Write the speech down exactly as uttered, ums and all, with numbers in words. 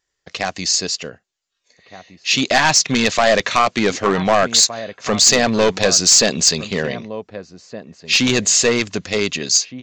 Kathy's sister. She asked me if I had a copy of her remarks from Sam Lopez's sentencing hearing. She had saved the pages.